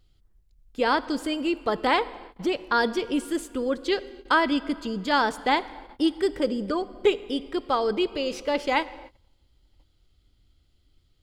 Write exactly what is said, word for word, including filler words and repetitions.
क्या तुसें गी पता ऐ जे अज्ज इस स्टोर च हर इक चीजा आस्तै इक खरीदो ते इक पाओ दी पेशकश ऐ?